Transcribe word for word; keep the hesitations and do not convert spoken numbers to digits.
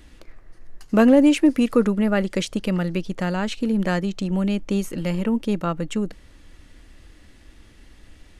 बांग्लादेश में पीर को डूबने वाली कश्ती के मलबे की तलाश के लिए इमदादी टीमों ने तेज़ लहरों के बावजूद